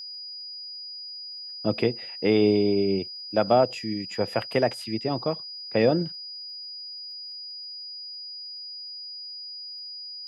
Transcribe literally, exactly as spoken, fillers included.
Ok. Et là-bas, tu, tu vas faire quelle activité encore, Cayon?